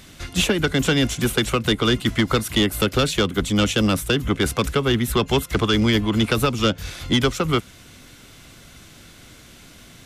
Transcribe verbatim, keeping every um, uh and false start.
Dzisiaj dokończenie trzydziestej czwartej kolejki w piłkarskiej Ekstraklasie od godziny osiemnastej w grupie spadkowej Wisła Płock podejmuje Górnika Zabrze i do przerwy